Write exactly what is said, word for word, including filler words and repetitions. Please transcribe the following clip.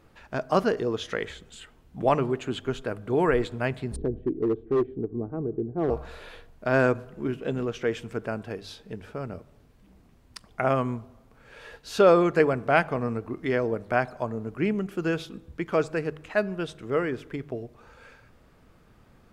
Uh, other illustrations, one of which was Gustave Doré's nineteenth century illustration of Muhammad in Hell, uh, was an illustration for Dante's Inferno. Um, so they went back on an Yale went back on an agreement for this because they had canvassed various people